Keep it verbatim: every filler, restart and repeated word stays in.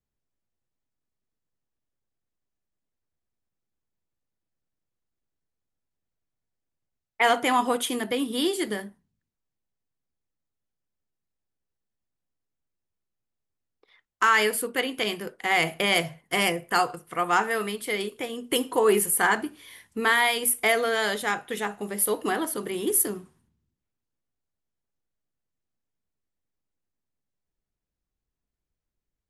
Ela tem uma rotina bem rígida? Ah, eu super entendo. É, é, é, tal, provavelmente aí tem, tem coisa, sabe? Mas ela já, tu já conversou com ela sobre isso?